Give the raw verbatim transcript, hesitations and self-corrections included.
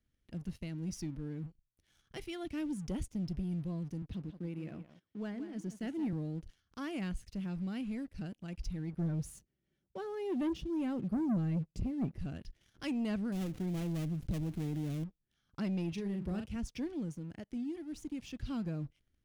of the family Subaru. I feel like I was destined to be involved in public radio when, as a seven-year-old, I asked to have my hair cut like Terry Gross. While I eventually outgrew my Terry cut, I never outgrew my love of public radio. I majored in broadcast journalism at the University of Chicago